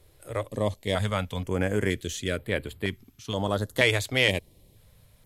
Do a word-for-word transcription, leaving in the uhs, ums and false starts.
ro- rohkea, hyvän tuntuinen yritys ja tietysti suomalaiset keihäsmiehet.